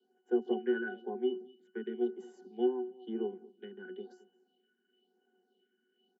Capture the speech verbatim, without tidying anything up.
So from there lah, for me, Spider-Man is more hero than the others.